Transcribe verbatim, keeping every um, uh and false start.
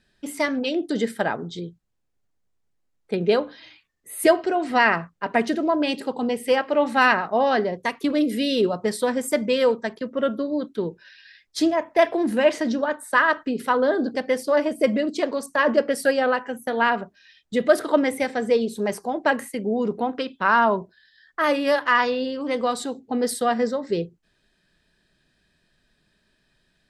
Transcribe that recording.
Gerenciamento de fraude, entendeu? Se eu provar, a partir do momento que eu comecei a provar, olha, tá aqui o envio, a pessoa recebeu, tá aqui o produto. Tinha até conversa de WhatsApp falando que a pessoa recebeu, tinha gostado e a pessoa ia lá e cancelava. Depois que eu comecei a fazer isso, mas com o PagSeguro, com o PayPal, aí, aí o negócio começou a resolver.